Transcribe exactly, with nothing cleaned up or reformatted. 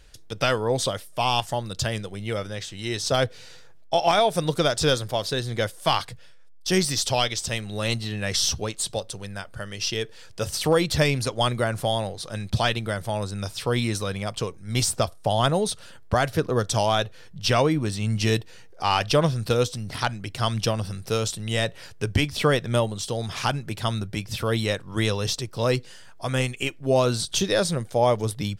but they were also far from the team that we knew over the next few years. So I often look at that two thousand five season and go, fuck, geez, this Tigers team landed in a sweet spot to win that premiership. The three teams that won grand finals and played in grand finals in the three years leading up to it missed the finals. Brad Fittler retired. Joey was injured. Uh, Jonathan Thurston hadn't become Jonathan Thurston yet. The big three at the Melbourne Storm hadn't become the big three yet, realistically. I mean, it was, two thousand five was the